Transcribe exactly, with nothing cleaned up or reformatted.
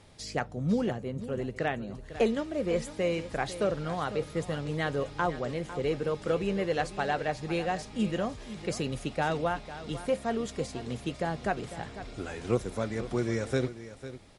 se acumula dentro del cráneo. El nombre de este trastorno, a veces denominado agua en el cerebro, proviene de las palabras griegas hidro, que significa agua, y céfalus, que significa cabeza. La hidrocefalia puede hacer